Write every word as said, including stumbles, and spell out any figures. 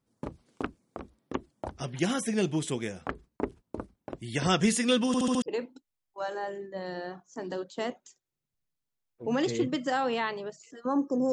अब यहां signal boost हो गया, यहां भी सिग्नل بوست ولا السندوتشات وماليش في البيتزا قوي يعني، بس ممكن